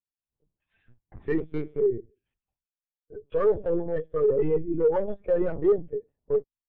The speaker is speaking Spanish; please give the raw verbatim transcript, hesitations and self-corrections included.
Sí, sí, sí. Todo está bien esto de ahí. Y lo bueno es que hay ambiente.